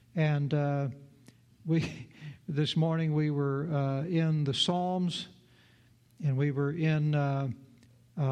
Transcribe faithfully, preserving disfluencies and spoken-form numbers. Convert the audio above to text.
And uh, we this morning we were uh, in the Psalms, and we were in uh,